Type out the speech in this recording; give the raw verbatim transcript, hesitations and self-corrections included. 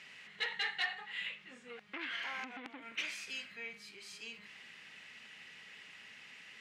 Kasi, um, your secrets, your secrets.